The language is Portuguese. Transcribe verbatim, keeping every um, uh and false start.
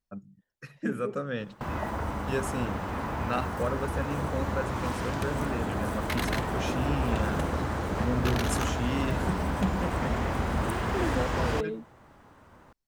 Exatamente. E assim, lá fora você ainda encontra as invenções brasileiras, né? Uma pizza de coxinha, um hambúrguer de sushi. Encontra uma coisa. Sei.